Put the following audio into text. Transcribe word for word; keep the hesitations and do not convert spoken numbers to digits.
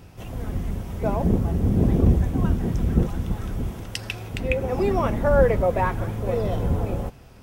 Go. And we want her to go back and forth. Yeah.